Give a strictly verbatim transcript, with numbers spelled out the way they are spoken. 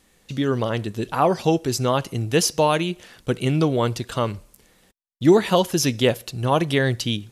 to be reminded that our hope is not in this body, but in the one to come. Your health is a gift, not a guarantee.